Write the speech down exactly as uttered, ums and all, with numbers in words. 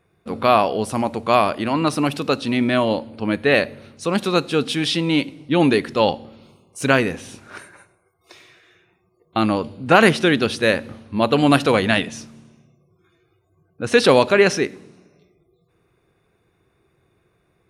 とか王様とかいろんなその人たちに目を留めて、その人たちを中心に読んでいくと辛いです。あの誰一人としてまともな人がいないです。聖書は分かりやすい。